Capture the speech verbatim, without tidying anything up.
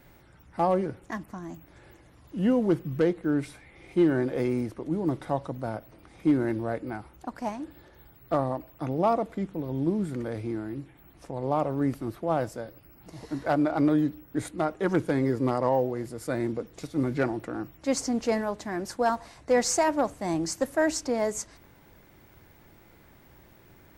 How are you? I'm fine. You're with Baker's Hearing Aids, but we want to talk about hearing right now. Okay. Uh, a lot of people are losing their hearing for a lot of reasons. Why is that? I, I know you, it's not, everything is not always the same, but just in a general term. Just in general terms. Well, there are several things. The first is